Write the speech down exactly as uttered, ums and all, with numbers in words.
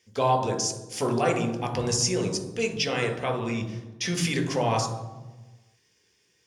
goblets for lighting up on the ceilings. Big, giant, probably two feet across,